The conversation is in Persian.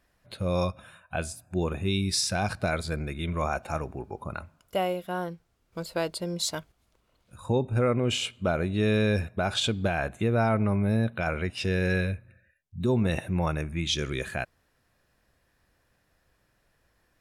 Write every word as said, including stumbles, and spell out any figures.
تا از برهه‌ای سخت در زندگیم راحت‌تر عبور بکنم. دقیقاً متوجه میشم. خب هرانوش، برای بخش بعدی برنامه قراره که دو مهمان ویژه روی خط.